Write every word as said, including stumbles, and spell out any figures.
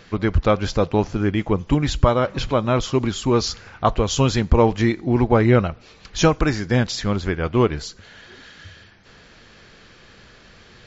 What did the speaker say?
O deputado estadual Frederico Antunes para explanar sobre suas atuações em prol de Uruguaiana. Senhor presidente, senhores vereadores,